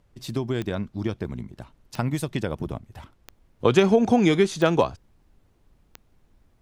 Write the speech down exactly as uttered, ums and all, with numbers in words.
지도부에 대한 우려 때문입니다. 장규석 기자가 보도합니다. 어제 홍콩 여객시장과